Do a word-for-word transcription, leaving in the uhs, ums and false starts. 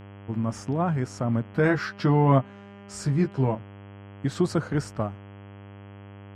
наслаги саме те, що світло Ісуса Христа